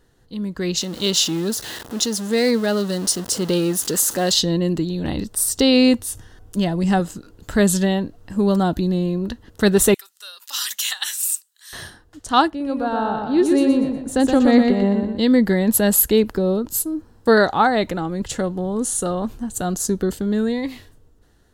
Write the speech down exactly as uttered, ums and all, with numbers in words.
immigration issues, which is very relevant to today's discussion in the United States. Yeah, we have president who will not be named for the sake of the podcast talking about using Central American immigrants as scapegoats for our economic troubles. So that sounds super familiar.